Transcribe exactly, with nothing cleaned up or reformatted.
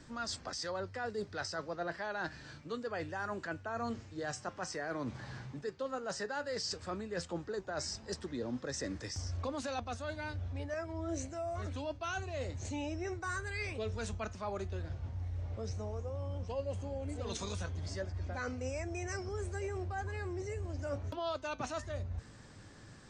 más Paseo Alcalde y Plaza Guadalajara, donde bailaron, cantaron y hasta pasearon. De todas las edades, familias completas estuvieron presentes. ¿Cómo se la pasó, oiga? Bien a gusto. ¿Estuvo padre? Sí, bien padre. ¿Cuál fue su parte favorita, oiga? Pues todos. Todos estuvo bonito. Sí. Los fuegos artificiales, ¿qué tal? También bien a gusto y un padre, a mí sí gustó. ¿Cómo te la pasaste?